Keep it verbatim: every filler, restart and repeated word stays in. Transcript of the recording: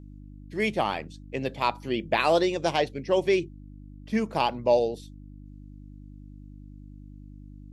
three times in the top three balloting of the Heisman Trophy, two Cotton Bowls.